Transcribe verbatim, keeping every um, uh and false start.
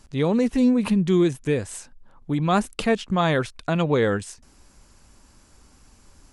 The only thing we can do is this. We must catch Myers unawares.